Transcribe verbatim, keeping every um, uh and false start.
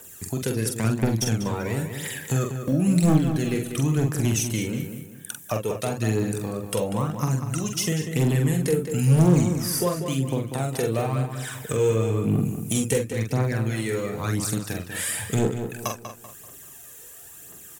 trecută despre Albertul cel Mare, unghiul de lectură creștin adoptat de uh, Toma aduce elemente noi foarte importante la uh, interpretarea lui uh, Aristotel. Uh,